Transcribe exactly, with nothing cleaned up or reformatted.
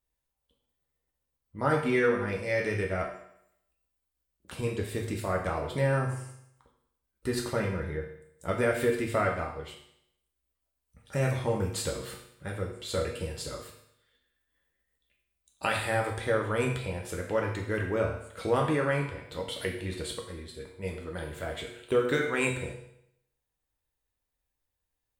My gear, when I added it up, came to fifty-five dollars. Now, disclaimer here, of that fifty-five dollars, I have a homemade stove. I have a soda can stove. I have a pair of rain pants that I bought into Goodwill. Columbia rain pants. Oops, I used, a, I used the name of a manufacturer. They're a good rain pant.